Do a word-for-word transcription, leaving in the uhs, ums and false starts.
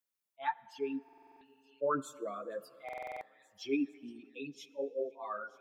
at J P Hoornstra, that's at J P H O O R